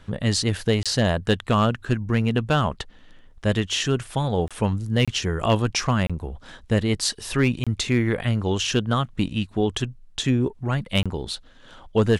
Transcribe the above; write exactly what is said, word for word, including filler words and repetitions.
as if they said that God could bring it about, that it should follow from the nature of a triangle, that its three interior angles should not be equal to two right angles, or that